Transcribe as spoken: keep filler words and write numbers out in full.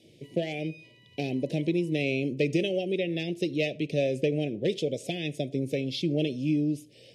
from um, the company's name. They didn't want me to announce it yet because they wanted Rachel to sign something saying she wouldn't use